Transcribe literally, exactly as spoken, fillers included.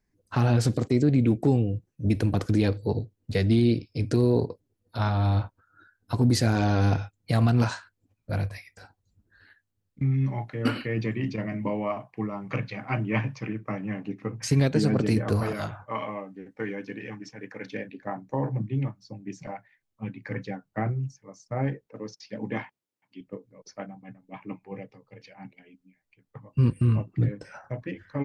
hal-hal seperti itu didukung di tempat kerjaku. Jadi itu uh, aku bisa nyaman lah, ibaratnya gitu. Hmm, oke oke. Jadi jangan bawa pulang kerjaan ya ceritanya gitu. Singkatnya ya, seperti itu. Ya, uh, gitu ya. Jadi yang bisa dikerjain di kantor, mending langsung bisa uh, dikerjakan selesai. Terus ya udah gitu, nggak usah nambah-nambah lembur atau kerjaan lainnya gitu. Mm-hmm. Oke. Okay. Tapi kalau